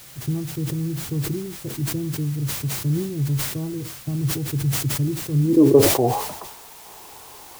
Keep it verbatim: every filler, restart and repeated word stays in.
финансово-экономического кризиса и темпы их распространения застали самых опытных специалистов мира врасплох.